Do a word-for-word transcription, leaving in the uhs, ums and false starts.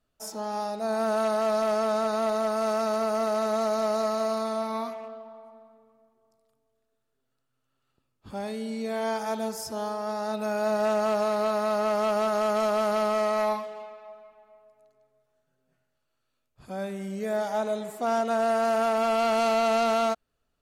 الصلاة حي على الصلاة حي على الفلاح